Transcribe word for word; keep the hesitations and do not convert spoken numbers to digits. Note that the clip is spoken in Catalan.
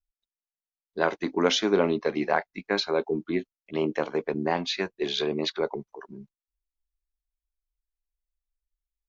L'articulació de la unitat didàctica s'ha de complir en la interdependència dels elements que la conformen.